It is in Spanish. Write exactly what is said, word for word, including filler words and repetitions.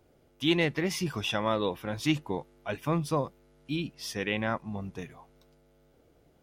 Tiene tres hijos llamados Francisco, Alfonso y Serena Montero.